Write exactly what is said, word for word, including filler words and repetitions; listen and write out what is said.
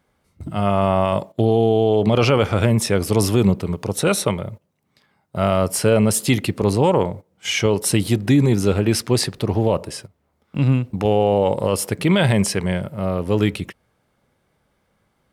У мережевих агенціях з розвинутими процесами це настільки прозоро, що це єдиний взагалі спосіб торгуватися. Угу. Бо з такими агенціями великі